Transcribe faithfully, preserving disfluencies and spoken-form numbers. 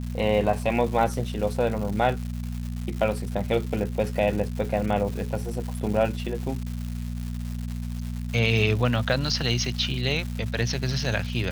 eh, la hacemos más enchilosa de lo normal. Y para los extranjeros pues les puedes caer, les puede caer malo. ¿Estás acostumbrado al chile tú? Eh, bueno, acá no se le dice chile, me parece que eso es el ají,